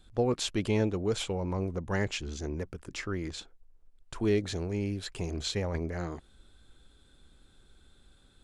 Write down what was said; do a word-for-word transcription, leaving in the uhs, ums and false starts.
Bullets began to whistle among the branches and nip at the trees. Twigs and leaves came sailing down.